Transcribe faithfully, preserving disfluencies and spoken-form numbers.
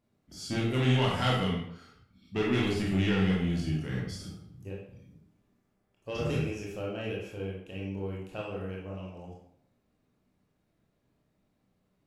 So, I mean, you might have them, but realistically, you're only going to use the advanced. Yep. Well, the thing is, if I made it for Game Boy Color, it'd run on all.